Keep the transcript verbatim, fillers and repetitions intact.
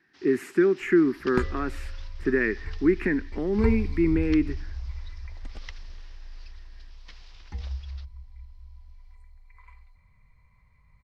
is still true for us today. We can only be made